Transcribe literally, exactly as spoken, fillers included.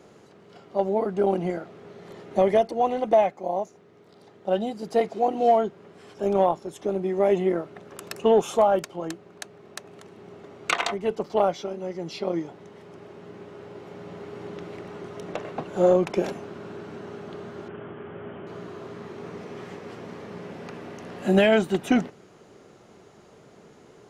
of what we're doing here. Now we got the one in the back off, but I need to take one more thing off. It's going to be right here. It's a little slide plate. Let me get the flashlight and I can show you. Okay. And there's the two.